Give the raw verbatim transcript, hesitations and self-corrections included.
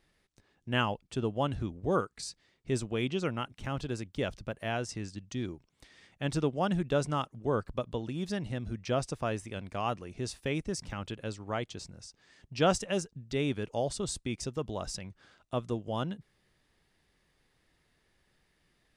Now, to the one who works, his wages are not counted as a gift, but as his due. And to the one who does not work, but believes in him who justifies the ungodly, his faith is counted as righteousness. Just as David also speaks of the blessing of the one